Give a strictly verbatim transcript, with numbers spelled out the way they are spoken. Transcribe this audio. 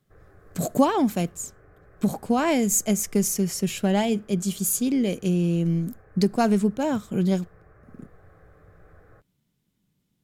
pourquoi en fait? Pourquoi est-ce, est-ce que ce, ce choix-là est, est difficile et de quoi avez-vous peur? Je veux dire,